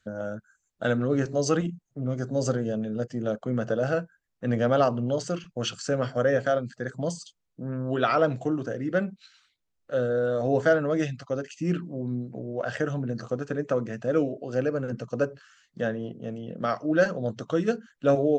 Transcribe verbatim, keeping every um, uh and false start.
آه، انا من وجهة نظري من وجهة نظري يعني التي لا قيمة لها، ان جمال عبد الناصر هو شخصية محورية فعلا في تاريخ مصر والعالم كله تقريبا. آه، هو فعلا واجه انتقادات كتير، و- واخرهم الانتقادات اللي انت وجهتها له، وغالبا انتقادات يعني يعني معقوله ومنطقيه. لو هو